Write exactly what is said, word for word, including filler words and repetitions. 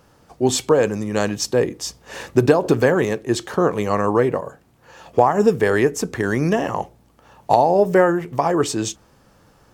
will spread in the United States. The Delta variant is currently on our radar. Why are the variants appearing now? All viruses